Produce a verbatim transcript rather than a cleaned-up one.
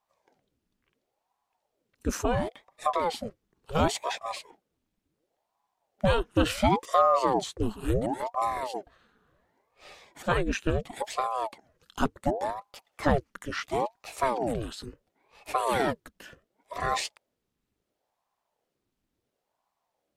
Gefeuert, vergessen, rausgeschmissen. Na, was fehlt Ihnen sonst noch an dem Alten? Freigestellt, absolviert, abgebaut, kaltgestellt, fallen gelassen, verjagt, raus.